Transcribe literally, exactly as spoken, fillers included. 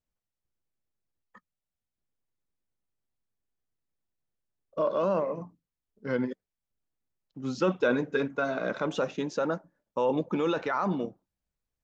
اه اه آه. يعني بالظبط، يعني انت انت خمسة وعشرين سنه، هو ممكن يقول لك يا عمو.